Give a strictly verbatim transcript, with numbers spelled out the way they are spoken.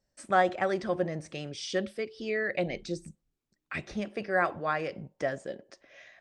It's like Ellie Tolvanen's game should fit here, and it just I can't figure out why it doesn't.